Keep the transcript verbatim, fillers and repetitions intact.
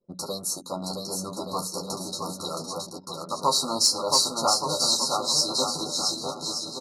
intrinsecamente nuove portatrici di oggi, ma possono essere associate a successive crisi.